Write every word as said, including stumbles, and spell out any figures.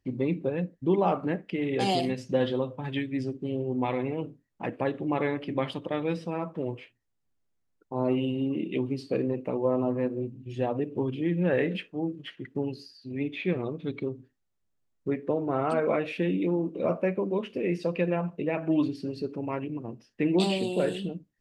E bem perto, do lado, né? Porque aqui a minha É, cidade ela faz divisa com o Maranhão. Aí para ir para o Maranhão aqui basta atravessar a ponte. Aí eu vim experimentar o Guaraná Velho já depois de velho, tipo, acho que com uns vinte anos, foi que eu fui tomar, eu achei, eu, eu até que eu gostei, só que ele, a- ele abusa se você tomar demais. Tem gosto de chiclete, é, né?